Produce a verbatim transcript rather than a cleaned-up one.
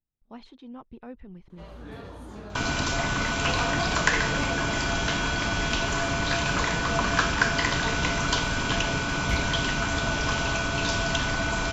Why should you not be open with me?